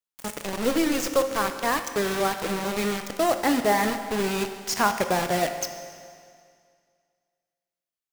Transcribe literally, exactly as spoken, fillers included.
Okay, movie musical podcast where we watch a movie musical and then we talk about it.